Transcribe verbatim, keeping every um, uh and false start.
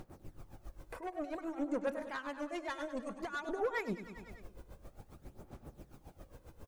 พรุ่งนี้มันวันหยุดราชการเราได้ยังหยุดยาวด้วย